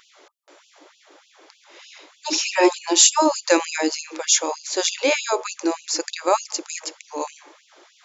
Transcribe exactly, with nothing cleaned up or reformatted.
Ни хера не нашел и домой один пошел. Сожалею об одном, согревал тебя теплом.